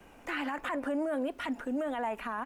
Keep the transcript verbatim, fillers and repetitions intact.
ตายรัฐพันธุ์พื้นเมืองนี่พันธุ์พื้นเมืองอะไรคะ